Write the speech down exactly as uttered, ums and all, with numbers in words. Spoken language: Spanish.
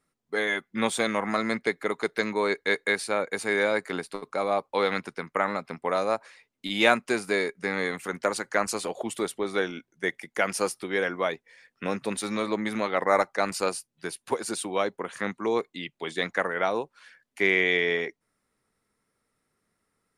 Eh, no sé, normalmente creo que tengo e e esa esa idea de que les tocaba, obviamente, temprano en la temporada, y antes de de enfrentarse a Kansas, o justo después del de que Kansas tuviera el bye, ¿no? Entonces, no es lo mismo agarrar a Kansas después de su bye, por ejemplo, y, pues, ya encarrerado, que